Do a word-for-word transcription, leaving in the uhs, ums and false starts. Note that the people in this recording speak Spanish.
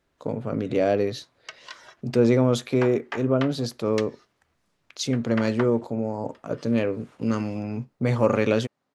con familiares. Entonces digamos que el baloncesto siempre me ayudó como a tener un- una m- mejor relación